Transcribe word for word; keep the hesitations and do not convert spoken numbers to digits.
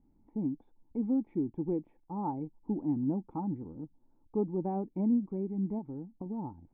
thinks a virtue to which I, who am no conjurer, could without any great endeavour arrive.